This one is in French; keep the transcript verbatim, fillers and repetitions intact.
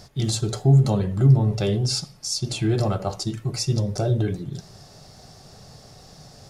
Il se trouve dans les Blue Mountains, situés dans la partie occidentale de l'île.